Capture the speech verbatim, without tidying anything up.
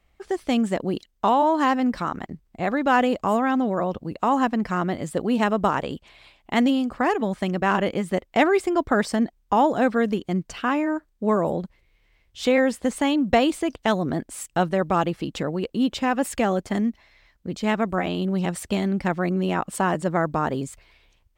of the things that we all have in common, everybody all around the world, we all have in common is that we have a body. And the incredible thing about it is that every single person all over the entire world shares the same basic elements of their body feature. We each have a skeleton, we each have a brain, we have skin covering the outsides of our bodies.